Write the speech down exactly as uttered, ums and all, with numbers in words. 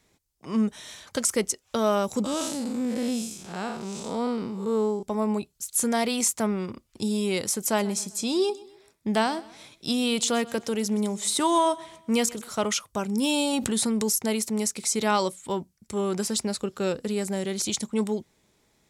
как сказать, худ... он был, по-моему, сценаристом и социальной сети, да, и человек, который изменил все, несколько хороших парней, плюс он был сценаристом нескольких сериалов, достаточно, насколько я знаю, реалистичных. У него был